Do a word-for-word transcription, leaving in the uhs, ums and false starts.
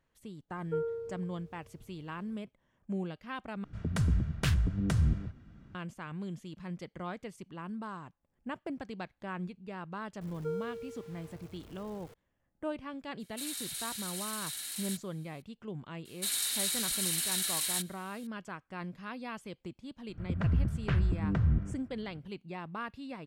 สี่ตันจำนวนแปดสิบสี่ล้านเม็ดมูลค่าประมาณ สามหมื่นสี่พันเจ็ดร้อยเจ็ดสิบ ล้านบาทนับเป็นปฏิบัติการยึดยาบ้าจำนวนมากที่สุดในสถิติโลกโดยทางการอิตาลีสืบทราบมาว่าเงินส่วนใหญ่ที่กลุ่ม ไอ เอส ใช้สนับสนุนการก่อการร้ายมาจากการค้ายาเสพติดที่ผลิตในประเทศซีเรียซึ่งเป็นแหล่งผลิตยาบ้าที่ใหญ่